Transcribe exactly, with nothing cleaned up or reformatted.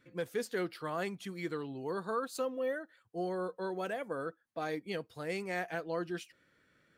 Mephisto trying to either lure her somewhere or or whatever by, you know, playing at, at larger